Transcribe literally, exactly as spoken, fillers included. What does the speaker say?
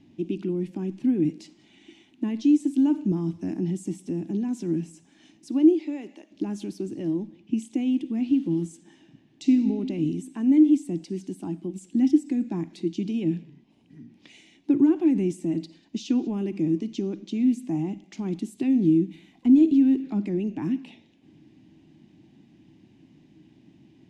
may be glorified through it. Now Jesus loved Martha and her sister and Lazarus. So when he heard that Lazarus was ill, he stayed where he was two more days. And then he said to his disciples, "Let us go back to Judea." "But Rabbi," they said, "a short while ago the Jews there tried to stone you, and yet you are going back?"